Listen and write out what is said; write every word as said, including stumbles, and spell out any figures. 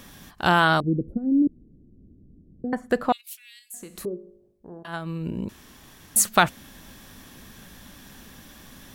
uh, with the Prime Minister at the conference. It was um,